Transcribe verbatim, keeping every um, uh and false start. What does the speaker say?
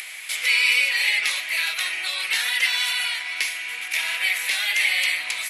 Vive, no te abandonará, nunca dejaremos